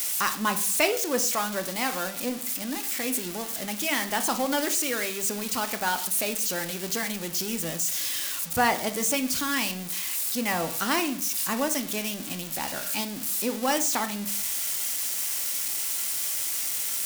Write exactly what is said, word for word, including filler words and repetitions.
I, my faith was stronger than ever. Isn't that crazy? Well, and again, that's a whole nother series when we talk about the faith journey, the journey with Jesus. But at the same time, you know, I I wasn't getting any better. And it was starting